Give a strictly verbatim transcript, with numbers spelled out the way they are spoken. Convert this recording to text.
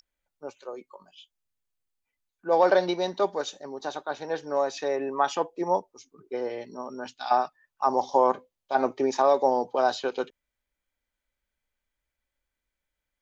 nuestro e-commerce. Luego el rendimiento, pues en muchas ocasiones no es el más óptimo, pues porque no, no está a lo mejor tan optimizado como pueda ser otro tipo.